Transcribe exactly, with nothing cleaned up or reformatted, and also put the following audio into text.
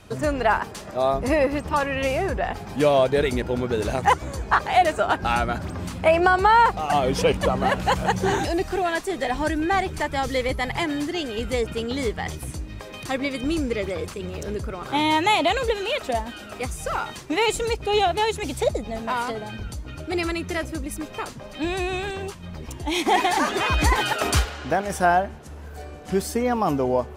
Tundra. Ja. Hur, hur tar du dig ur det? Ja, det ringer på mobilen. Är det så? Nej, men. Hej mamma! Ja, ursäkta mig. Under coronatider, har du märkt att det har blivit en ändring i datinglivet? Har det blivit mindre dating under corona? Eh, nej, det har nog blivit mer tror jag. Jaså? Men vi har ju så mycket, vi har ju så mycket tid nu med ja. tiden. Men är man inte rädd för att bli smittad? Mm. Dennis här. Hur ser man då